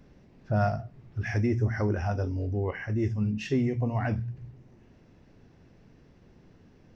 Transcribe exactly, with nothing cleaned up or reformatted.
فالحديث حول هذا الموضوع حديث شيق وعذب.